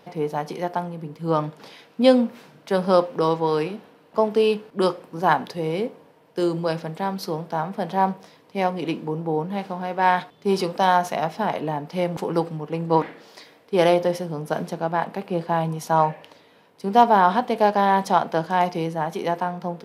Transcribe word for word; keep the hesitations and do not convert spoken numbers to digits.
thuế giá trị gia tăng như bình thường. Nhưng trường hợp đối với công ty được giảm thuế từ mười phần trăm xuống tám phần trăm theo Nghị định bốn mươi tư trên hai nghìn không trăm hai mươi ba thì chúng ta sẽ phải làm thêm phụ lục một không một. Thì ở đây tôi sẽ hướng dẫn cho các bạn cách kê khai như sau. Chúng ta vào hát tê ca ca chọn tờ khai thuế giá trị gia tăng thông